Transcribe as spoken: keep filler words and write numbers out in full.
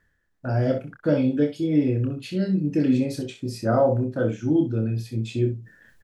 Na época ainda que não tinha inteligência artificial, muita ajuda nesse sentido.